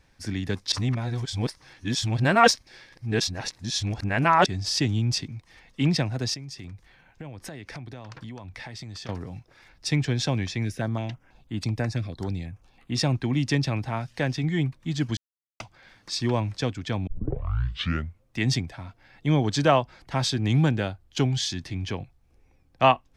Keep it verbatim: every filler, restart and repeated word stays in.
子里的你妈的什么什么难拿，那是那什么难拿，全献殷勤，影响他的心情，让我再也看不到以往开心的笑容。清纯少女心的三妈已经单身好多年，一向独立坚强的她，感情运一直不好，希望教主教母点醒她，因为我知道她是您们的忠实听众。好。